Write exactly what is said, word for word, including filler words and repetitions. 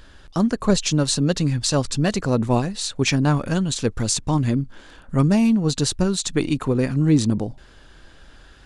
On the question of submitting himself to medical advice, which I now earnestly pressed upon him, Romayne was disposed to be equally unreasonable.